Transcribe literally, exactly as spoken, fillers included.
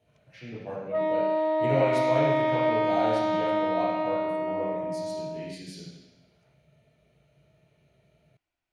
Actually, the partner, but, you know, I was playing with a couple of guys, and Jeff Malott and Parker Ford on a consistent basis, and